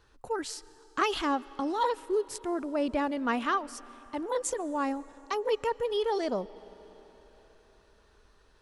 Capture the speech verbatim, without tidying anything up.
Of course, I have a lot of food stored away down in my house, and once in a while, I wake up and eat a little.